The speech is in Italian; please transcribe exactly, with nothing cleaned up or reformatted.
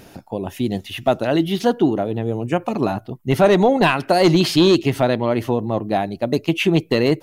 con la fine anticipata della legislatura, ve ne abbiamo già parlato, ne faremo un'altra e lì sì che faremo la riforma organica. Beh, che ci metterete?